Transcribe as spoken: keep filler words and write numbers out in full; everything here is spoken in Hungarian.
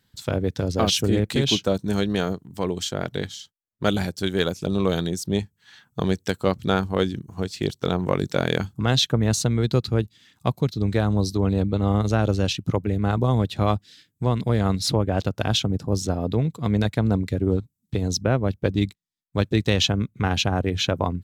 felvétel az első ki, lépés. Kikutatni, hogy mi a valós árrés. Mert lehet, hogy véletlenül olyan izmi, amit te kapnál, hogy, hogy hirtelen validálja. A másik, ami eszembe jutott, hogy akkor tudunk elmozdulni ebben az árazási problémában, hogyha van olyan szolgáltatás, amit hozzáadunk, ami nekem nem kerül pénzbe, vagy pedig, vagy pedig teljesen más árrése van.